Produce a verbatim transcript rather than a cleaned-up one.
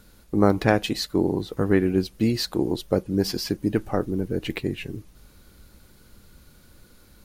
The Montachie Schools are rated as B schools by the Mississippi Department of Education.